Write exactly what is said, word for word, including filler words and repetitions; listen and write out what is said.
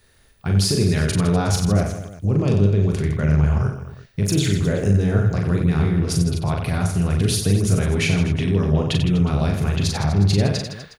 I'm sitting there to my last breath. What am I living with regret in my heart? If there's regret in there, like right now you're listening to this podcast and you're like, there's things that I wish I would do or want to do in my life and I just haven't yet,